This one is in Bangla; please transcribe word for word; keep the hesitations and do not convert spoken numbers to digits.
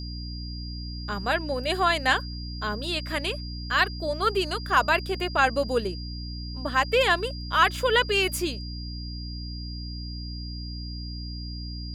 আমার মনে হয় না আমি এখানে আর কোনোদিনও খাবার খেতে পারব বলে। ভাতে আমি আরশোলা পেয়েছি।